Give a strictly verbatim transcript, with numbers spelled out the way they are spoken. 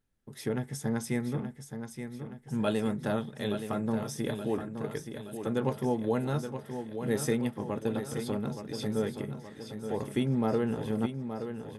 producciones que están haciendo, que están haciendo, va a levantar el fandom así a full, porque Thunderbolts tuvo buenas reseñas por parte de las personas diciendo de que por fin Marvel nos dio una